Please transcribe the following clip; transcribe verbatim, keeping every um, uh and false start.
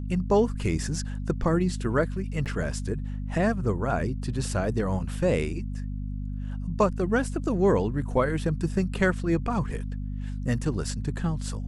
In both cases, the parties directly interested have the right to decide their own fate, but the rest of the world requires them to think carefully about it and to listen to counsel.